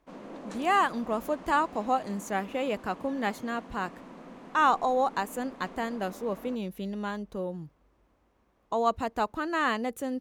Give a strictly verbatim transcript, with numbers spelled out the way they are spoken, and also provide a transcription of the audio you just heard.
Bea a nkurɔfo taa kɔ hɔ nsrahwɛ yɛ Kakum National Park a ɔwɔ Asan Atanda so wɔ Finimfin mantamu mu. Ɔwɔ patakwan a ne tenten